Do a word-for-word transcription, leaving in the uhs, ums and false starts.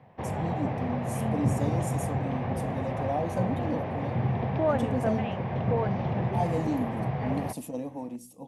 espíritos, presença sobre o sobrenatural, isso é muito louco, né? Pônio também, Pônio. Ai, é lindo. Nossa, eu chorei horrores.